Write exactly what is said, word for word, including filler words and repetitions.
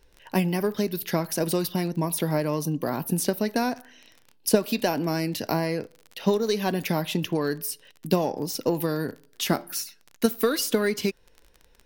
I never played with trucks. I was always playing with Monster High dolls and Bratz and stuff like that. So keep that in mind. I totally had an attraction towards dolls over trucks. The first story takes